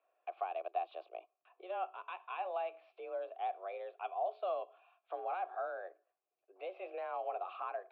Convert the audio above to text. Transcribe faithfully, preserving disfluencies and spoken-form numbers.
Friday, but that's just me. You know, I, I like Steelers at Raiders. I've also, from what I've heard, this is now one of the hotter